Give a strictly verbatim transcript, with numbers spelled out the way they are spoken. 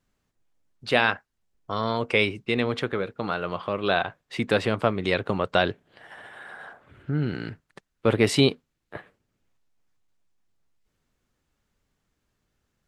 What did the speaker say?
Ya. Ah, ok, tiene mucho que ver con a lo mejor la situación familiar como tal. Hmm, Porque sí,